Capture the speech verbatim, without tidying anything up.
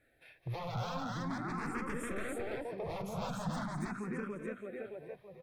והעם צריך לצאת, והעם צריך לצאת,